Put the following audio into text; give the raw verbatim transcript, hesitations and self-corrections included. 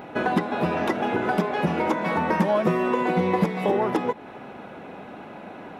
One, four.